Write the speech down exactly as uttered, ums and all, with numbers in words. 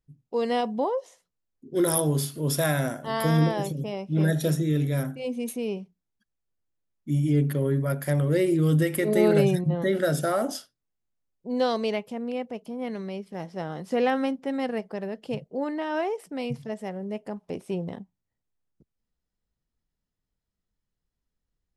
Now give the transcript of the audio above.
¿Una voz? Una hoz, o sea, como un Ah, hacha, ok, un ok. hacha así delgada. Sí, sí, sí. Y, y quedó muy bacano. Ve, ¿y vos de qué te Uy, disfrazabas? ¿Te no. disfrazabas? No, mira que a mí de pequeña no me disfrazaban. Solamente me recuerdo que una vez me disfrazaron de campesina.